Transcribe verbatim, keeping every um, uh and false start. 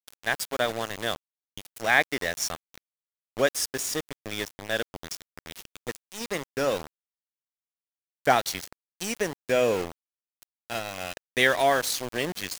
That's what I want to know. He flagged it as something. What specifically is the medical misinformation? Because even though Fauci, even though uh, there are syringes